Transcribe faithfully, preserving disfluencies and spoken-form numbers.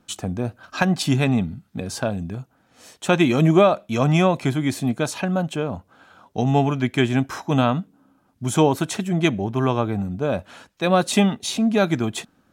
텐데 한지혜님의 사연인데요. 차디 연휴가 연이어 계속 있으니까 살만 쪄요. 온몸으로 느껴지는 푸근함, 무서워서 체중계 못 올라가겠는데 때마침 신기하게도